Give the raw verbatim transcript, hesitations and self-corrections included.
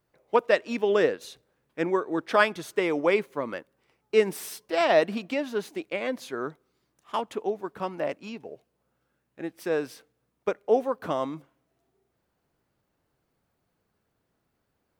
what that evil is, and we're, we're trying to stay away from it. Instead, he gives us the answer how to overcome that evil. And it says, but overcome